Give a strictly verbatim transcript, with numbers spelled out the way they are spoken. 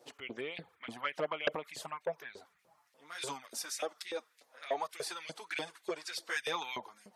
de perder, mas a gente vai trabalhar para que isso não aconteça. E mais uma, você sabe que há uma torcida muito grande para o Corinthians perder logo, né?